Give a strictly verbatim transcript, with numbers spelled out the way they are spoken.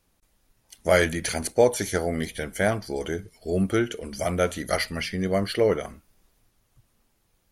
Weil die Transportsicherung nicht entfernt wurde, rumpelt und wandert die Waschmaschine beim Schleudern.